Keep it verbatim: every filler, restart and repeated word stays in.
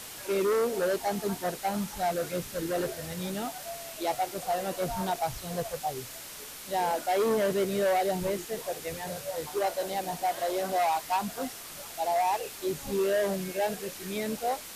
Perú le dé tanta importancia a lo que es el vóley femenino y aparte sabemos que es una pasión de este país. Ya, al país he venido varias veces porque me han, el Club Atenea me está trayendo a campus para dar y sí veo un gran crecimiento.